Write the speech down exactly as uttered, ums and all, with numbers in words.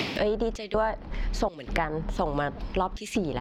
เอ้ยดีใจด้วยส่งเหมือนกันส่งมารอบที่สี่แล้ว